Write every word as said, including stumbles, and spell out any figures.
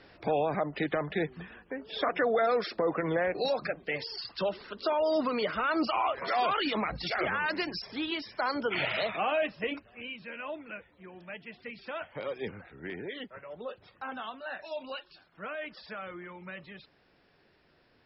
Poor Humpty Dumpty. It's such a well-spoken lad. Look at this stuff. It's all over me hands. Oh, sorry, Your Majesty. I didn't see you standing there. I think he's an omelette, Your Majesty, sir. Uh, really? An omelette? An omelette. Omelette. Right so, Your Majesty.